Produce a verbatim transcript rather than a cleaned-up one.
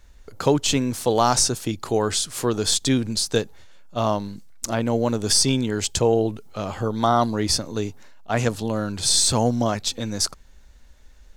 coaching philosophy course for the students that um, I know one of the seniors told uh, her mom recently, I have learned so much in this